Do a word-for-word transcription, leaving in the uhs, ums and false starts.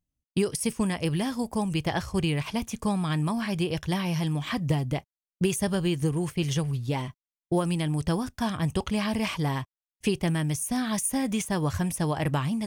يؤسفنا إبلاغكم بتأخر رحلتكم عن موعد إقلاعها المحدد بسبب الظروف الجوية، ومن المتوقع أن تقلع الرحلة في تمام الساعة السادسة وخمسة وأربعين